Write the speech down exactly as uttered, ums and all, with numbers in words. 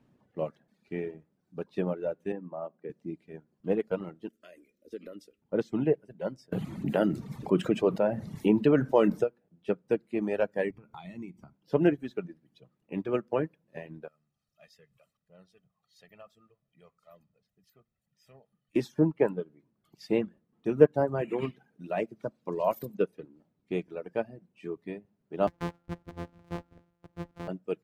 Plot के बच्चे मर जाते हैं, माँ कहती है कि मेरे कर्ण अर्जुन आएंगे। अच्छा डन सर, अरे सुन ले, अच्छा डन सर, डन। कुछ कुछ होता है इंटरवल पॉइंट तक, जब तक कि मेरा कैरेक्टर आया नहीं था सबने रिफ्यूज कर दी थी picture. Interval point and I said done. Second half soon low, you are काम, इट्स गुड। सो इस फिल्म के अंदर भी सेम है। Till the time I don't like the plot of the film कि एक लड़का है जो कि बिना पर